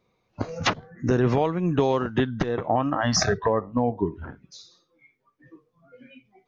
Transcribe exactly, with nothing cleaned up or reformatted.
The revolving door did their on-ice record no good.